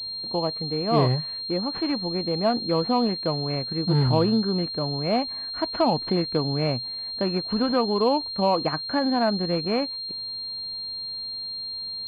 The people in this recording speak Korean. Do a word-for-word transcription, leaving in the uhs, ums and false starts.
것 같은데요. 예. 예, 확실히 보게 되면 여성일 경우에 그리고 음. 저임금일 경우에 하청업체일 경우에 그러니까 이게 구조적으로 더 약한 사람들에게